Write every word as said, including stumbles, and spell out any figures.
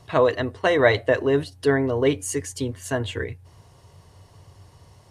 poet and playwright that lived during the late sixteenth century.